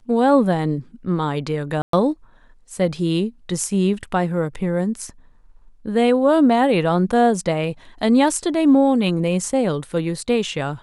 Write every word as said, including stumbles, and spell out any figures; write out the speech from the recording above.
"Well then, my dear girl," said he, deceived by her appearance, "they were married on Thursday, and yesterday morning they sailed for Eustatia."